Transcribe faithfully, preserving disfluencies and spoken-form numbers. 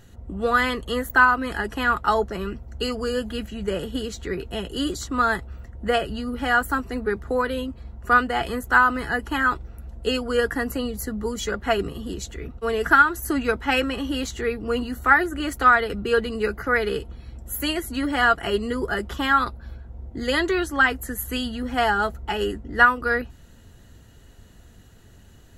one installment account open, it will give you that history. And each month that you have something reporting from that installment account, it will continue to boost your payment history. When it comes to your payment history, when you first get started building your credit, since you have a new account, lenders like to see you have a longer